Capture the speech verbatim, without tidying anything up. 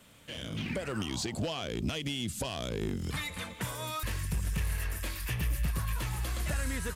Better Music Y ninety-five.